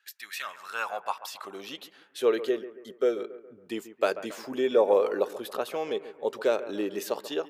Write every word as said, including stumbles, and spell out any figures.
C'était aussi un vrai rempart psychologique sur lequel ils peuvent dé- pas défouler leur, euh, leur frustration, mais en tout cas les, les sortir.